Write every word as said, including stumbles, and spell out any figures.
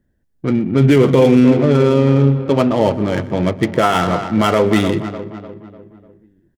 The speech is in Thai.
มันมันอยู่ตรงเออตะวันออกหน่อยของแอฟริกาครับมาราวี